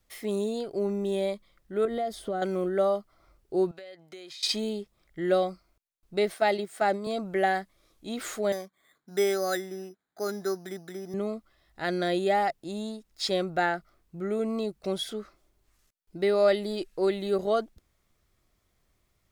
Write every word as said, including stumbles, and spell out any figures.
Fii umie loleswanu lo obedeshi lo befalifamien-bla ifuen beoli kondobliblinu anaya itienba bluni kunsu beoli olirot